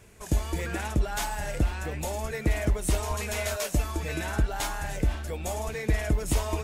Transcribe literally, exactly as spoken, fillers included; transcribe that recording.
And I'm like, good morning, Arizona. And I'm like, good morning, Arizona.